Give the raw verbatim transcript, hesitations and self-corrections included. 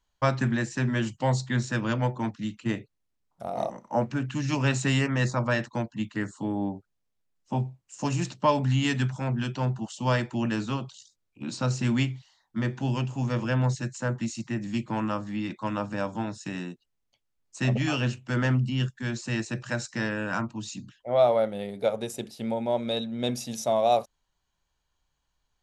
pas te blesser, mais je pense que c'est vraiment compliqué. On Ah, on peut toujours essayer, mais ça va être compliqué. Faut, faut, faut juste pas oublier de prendre le temps pour soi et pour les autres. Ça, c'est oui. Mais pour retrouver vraiment cette simplicité de vie qu'on avait, qu'on avait avant, c'est, c'est ah dur bah, et je peux même dire que c'est, c'est presque euh, impossible. ouais, ouais, mais garder ces petits moments, même, même s'ils sont rares,